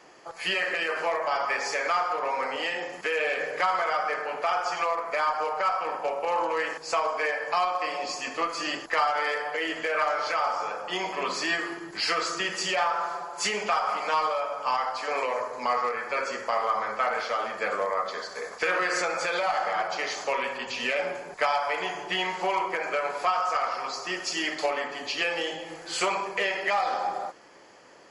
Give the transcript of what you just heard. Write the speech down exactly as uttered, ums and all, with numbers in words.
Fie că e vorba de Senatul României, de Camera Deputaților, de Avocatul Poporului sau de alte instituții care îi deranjează, inclusiv justiția, ținta finală a acțiunilor majorității parlamentare și a liderilor acesteia. Trebuie să înțeleagă acești politicieni că a venit timpul când în fața justiției politicienii sunt egali.